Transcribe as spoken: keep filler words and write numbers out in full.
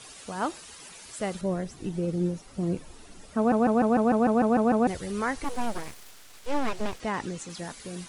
Well, said Horace, evading this point. However, remarkable work. You admit that, Missus Rapkin.